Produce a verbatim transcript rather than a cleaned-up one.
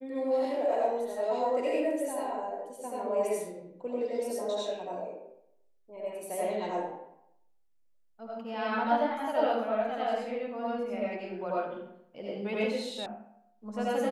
هو حلو قوي بصراحة. هو تقريبا تسع تسع مواسم، كل موسم عشر حلقات، يعني تسعين حلقة. اوكي، عامة حاسة لو اتفرجت على سيريال كويس هيعجبك برضه. البريتش مسلسل